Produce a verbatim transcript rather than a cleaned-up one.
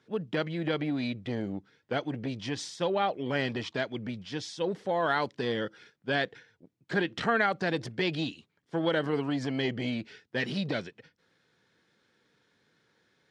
What would W W E do that would be just so outlandish, that would be just so far out there, that could it turn out that it's Big E, for whatever the reason may be, that he does it?